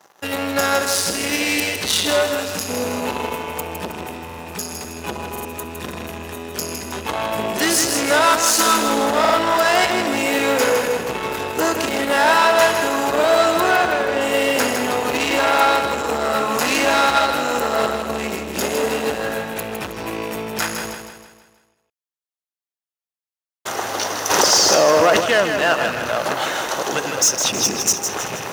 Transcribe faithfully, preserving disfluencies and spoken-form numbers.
Never see each other through. This is not some one-way mirror looking out at the world we're in. We are the love, we are the love we give. So right here I'm now in um, Massachusetts.